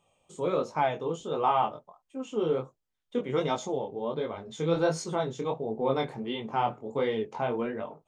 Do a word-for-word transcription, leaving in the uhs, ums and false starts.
所有菜都是辣的吧？就是就比如说你要吃火锅，对吧？你吃个在四川，你吃个火锅，那肯定它不会太温柔。